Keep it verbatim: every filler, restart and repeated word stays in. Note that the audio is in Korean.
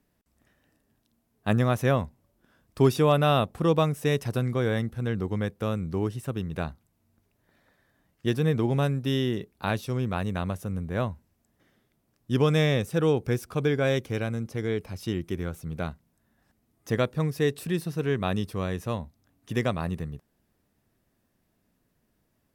안녕하세요. 도시화나 프로방스의 자전거 여행편을 녹음했던 노희섭입니다. 예전에 녹음한 뒤 아쉬움이 많이 남았었는데요. 이번에 새로 베스커빌가의 개라는 책을 다시 읽게 되었습니다. 제가 평소에 추리소설을 많이 좋아해서 기대가 많이 됩니다.